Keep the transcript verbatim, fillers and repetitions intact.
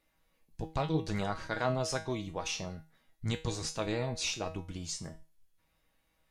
Po paru dniach rana zagoiła się, nie pozostawiając śladu blizny.